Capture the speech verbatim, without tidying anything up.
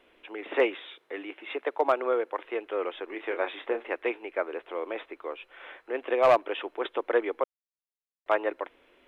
dos mil seis, el diecisiete coma nueve por ciento de los servicios de asistencia técnica de electrodomésticos no entregaban presupuesto previo por España. El